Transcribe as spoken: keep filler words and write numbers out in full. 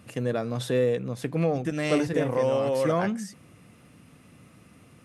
en general, no sé, no sé cómo, cuál Tenés sería el género, terror, acción. acción.